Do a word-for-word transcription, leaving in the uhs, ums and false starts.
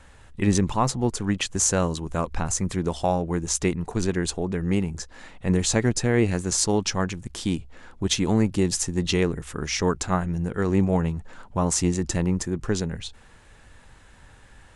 It is impossible to reach the cells without passing through the hall where the state inquisitors hold their meetings, and their secretary has the sole charge of the key, which he only gives to the jailer for a short time in the early morning whilst he is attending to the prisoners.